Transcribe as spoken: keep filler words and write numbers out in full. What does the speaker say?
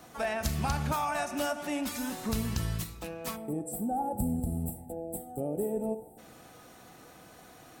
Fast, my car has nothing to prove. It's not you, but it'll